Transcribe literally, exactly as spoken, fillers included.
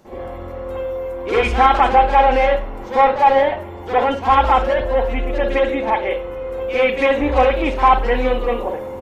এই সাপ আসার কারণে সরকারে যখন সাপ আসে প্রকৃতিতে বেজি থাকে, এই বেজি করে কি সাপ নিয়ন্ত্রণ করে।